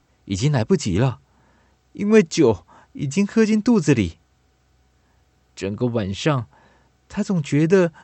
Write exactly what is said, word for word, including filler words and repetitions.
已经来不及了，因为酒已经喝进肚子里。整个晚上，他总觉得